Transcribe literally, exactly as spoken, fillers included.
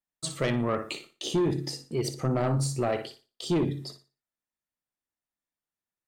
framework, Qt is pronounced like cute.